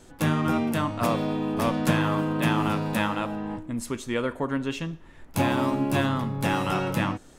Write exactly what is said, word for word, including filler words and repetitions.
down, up, down, up, up, down, down, up, down, up. And switch to the other chord transition. Down, down, down, up, down,